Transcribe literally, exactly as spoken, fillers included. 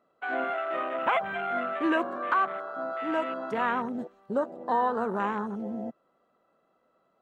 Look up, look down, look all around.